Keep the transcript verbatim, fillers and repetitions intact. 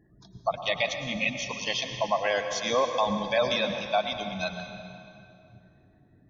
perquè aquests moviments sorgeixen com a reacció al model identitari dominant.